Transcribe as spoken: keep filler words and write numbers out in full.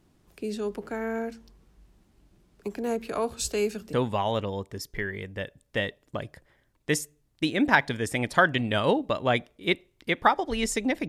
Kiezen op elkaar. En knijp je ogen stevig. So volatile at this period that, that like, this, the impact of this thing, it's hard to know, but like, it, it probably is significant.